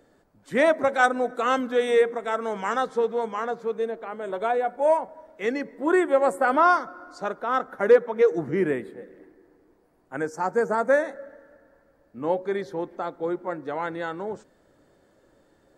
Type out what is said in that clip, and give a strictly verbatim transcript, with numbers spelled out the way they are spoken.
જે પ્રકારનું કામ જોઈએ એ પ્રકારનો માણસ શોધવો, માણસ શોધીને કામે લગાવી આપો, એની પૂરી વ્યવસ્થામાં સરકાર ખડે પગે ઊભી રહે છે. અને સાથે સાથે નોકરી શોધતા કોઈ પણ જવાનિયાનું